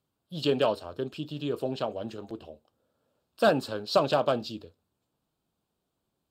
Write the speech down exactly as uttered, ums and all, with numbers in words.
意见调查跟 P T T 的风向完全不同，赞成上下半季的